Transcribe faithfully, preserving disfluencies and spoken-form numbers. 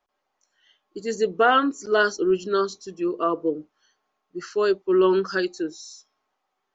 It is the band's last original studio album before a prolonged hiatus.